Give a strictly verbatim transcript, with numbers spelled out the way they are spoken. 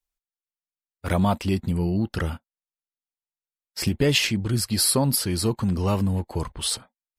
Аромат летнего утра, слепящие брызги солнца из окон главного корпуса.